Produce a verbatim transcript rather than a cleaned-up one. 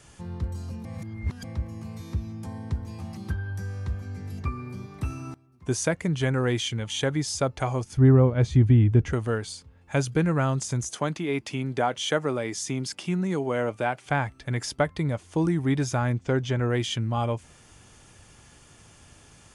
The second generation of Chevy's sub-Tahoe three-row S U V, the Traverse, has been around since twenty eighteen. Chevrolet seems keenly aware of that fact and expecting a fully redesigned third-generation model